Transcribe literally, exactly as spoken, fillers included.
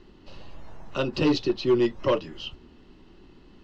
and taste its unique produce.